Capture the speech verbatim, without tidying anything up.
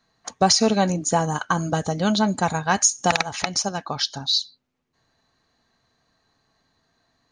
Va ser organitzada en batallons encarregats de la defensa de costes.